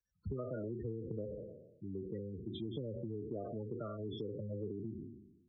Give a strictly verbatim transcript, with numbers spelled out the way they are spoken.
थोड़ा सा लेट है, लेकिन सिचुएशन ऐसी है कि आप लोगों के सामने शेयर करना जरूरी